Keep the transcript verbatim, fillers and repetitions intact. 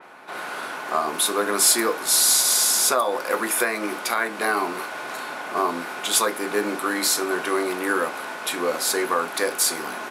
Um, so they're going to seal, sell everything tied down, um, just like they did in Greece and they're doing in Europe, to uh, save our debt ceiling.